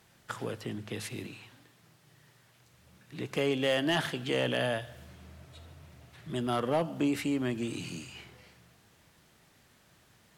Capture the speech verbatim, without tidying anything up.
إخوة كثيرين لكي لا نخجل من الرب في مجيئه.